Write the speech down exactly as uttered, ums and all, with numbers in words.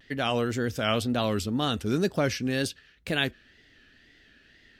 dollars or one thousand dollars a month. And then the question is, can I